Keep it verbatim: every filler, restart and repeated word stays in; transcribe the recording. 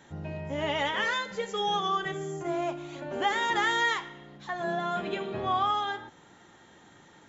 And I just wanna say that I, I love you more.